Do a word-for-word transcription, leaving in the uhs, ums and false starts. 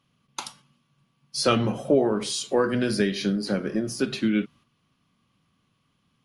Some horse organizations have instituted